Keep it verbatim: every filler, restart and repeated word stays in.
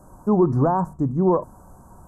You were drafted. You were